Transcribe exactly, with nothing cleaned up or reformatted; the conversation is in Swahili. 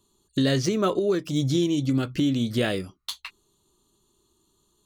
Lazima uwe kijijini Jumapili ijayo.